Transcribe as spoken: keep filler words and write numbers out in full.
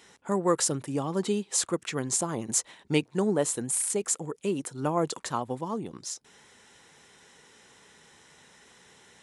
Her works on theology, scripture, and science make no less than six or eight large octavo volumes.